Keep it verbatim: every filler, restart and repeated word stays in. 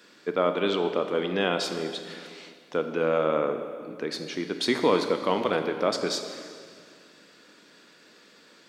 pie tāda rezultāta vai viņa neesamības, tad teiksim, šī psiholoģiskā komponenta ir tas, kas